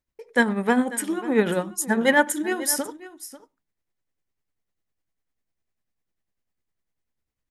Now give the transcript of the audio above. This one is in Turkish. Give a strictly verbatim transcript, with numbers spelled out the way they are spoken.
Gerçekten mi? Ben hatırlamıyorum. Sen beni hatırlıyor musun?